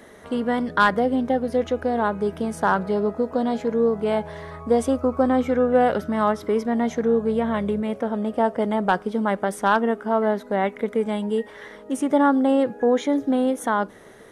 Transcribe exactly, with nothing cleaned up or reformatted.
तकरीबन आधा घंटा गुजर चुका है और आप देखें साग जो है वो कुक होना शुरू हो गया है। जैसे ही कुक होना शुरू हुआ है उसमें और स्पेस बनना शुरू हो गई है हांडी में। तो हमने क्या करना है, बाकी जो हमारे पास साग रखा हुआ है उसको ऐड करते जाएंगे। इसी तरह हमने पोर्शंस में साग